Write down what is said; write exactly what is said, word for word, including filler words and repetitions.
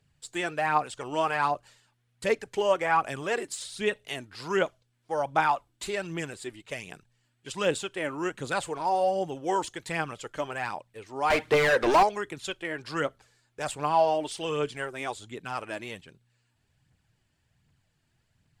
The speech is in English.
thinned out. It's going to run out. Take the plug out and let it sit and drip for about ten minutes if you can. Just let it sit there and drip, because that's when all the worst contaminants are coming out. It's right there. The longer it can sit there and drip, that's when all the sludge and everything else is getting out of that engine.